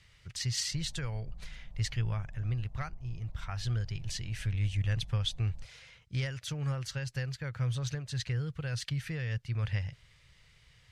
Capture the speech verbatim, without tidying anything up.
til sidste år. Det skriver Almindelig Brand i en pressemeddelelse ifølge Jyllandsposten. I alt to hundrede og halvtreds danskere kom så slemt til skade på deres skiferie, at de måtte have